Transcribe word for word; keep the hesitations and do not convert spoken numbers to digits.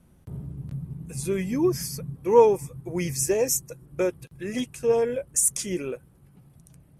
The youth drove with zest but little skill.